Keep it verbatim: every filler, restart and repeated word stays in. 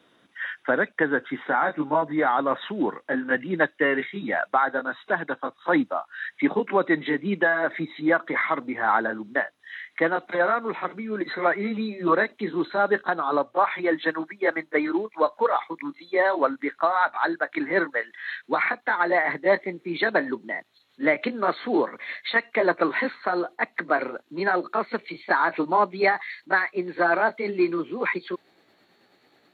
فركزت في الساعات الماضية على سور المدينة التاريخية بعدما استهدفت صيدا في خطوة جديدة في سياق حربها على لبنان. كان الطيران الحربي الإسرائيلي يركز سابقا على الضاحية الجنوبية من بيروت وقرى حدودية والبقاع بعلبك الهرمل وحتى على أهداف في جبل لبنان، لكن سور شكلت الحصة الأكبر من القصف في الساعات الماضية مع إنذارات لنزوح